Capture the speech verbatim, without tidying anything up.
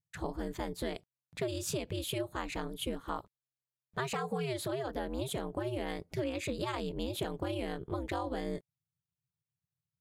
仇恨犯罪，这一切必须画上句号。玛莎呼吁所有的民选官员，特别是亚裔民选官员孟昭文，